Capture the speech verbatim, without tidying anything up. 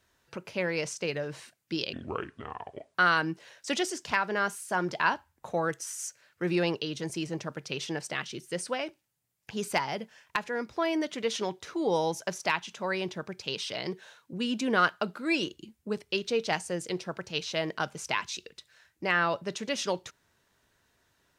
precarious state of being right now. Um, so Justice Kavanaugh summed up courts reviewing agencies' interpretation of statutes this way. He said, after employing the traditional tools of statutory interpretation, we do not agree with H H S's interpretation of the statute. Now, the traditional tools